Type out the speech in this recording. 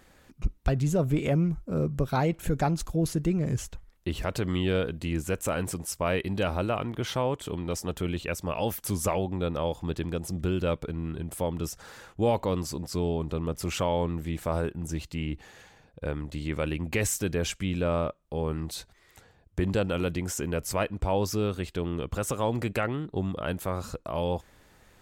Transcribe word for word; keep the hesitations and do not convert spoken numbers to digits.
bei dieser W M äh, bereit für ganz große Dinge ist. Ich hatte mir die Sätze eins und zwei in der Halle angeschaut, um das natürlich erstmal aufzusaugen, dann auch mit dem ganzen Build-up in, in Form des Walk-Ons und so und dann mal zu schauen, wie verhalten sich die, ähm, die jeweiligen Gäste der Spieler und bin dann allerdings in der zweiten Pause Richtung Presseraum gegangen, um einfach auch